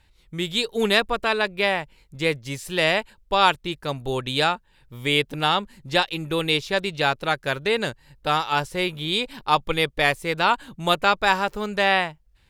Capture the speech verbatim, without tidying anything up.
मिगी हुनै पता लग्गा ऐ जे जिसलै भारती कंबोडिया, वियतनाम जां इंडोनेशिया दी यात्रा करदे न तां असें गी अपने पैसे दा मता पैहा थ्होंदा ऐ।